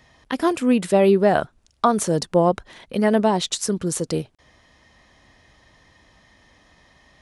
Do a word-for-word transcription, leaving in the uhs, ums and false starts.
"I can't read very well," answered Bob in an abashed simplicity.